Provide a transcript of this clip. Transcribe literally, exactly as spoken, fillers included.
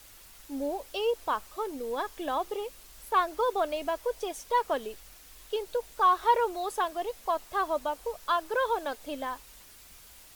ମୁଁ ଏଇ ପାଖ ନୂଆ କ୍ଲବ୍‌ରେ ସାଙ୍ଗ ବନେଇବାକୁ ଚେଷ୍ଟା କଲି, କିନ୍ତୁ କାହାର ମୋ ସାଙ୍ଗରେ କଥା ହବାକୁ ଆଗ୍ରହ ନଥିଲା ।